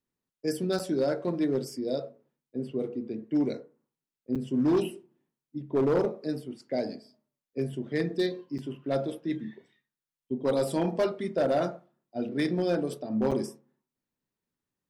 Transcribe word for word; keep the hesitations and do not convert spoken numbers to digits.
Es una ciudad con diversidad en su arquitectura, en su luz y color en sus calles, en su gente y sus platos típicos. Tu corazón palpitará al ritmo de los tambores.